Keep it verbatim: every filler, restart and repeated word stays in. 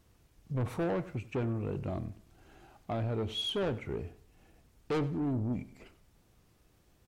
Before it was generally done, I had a surgery every week.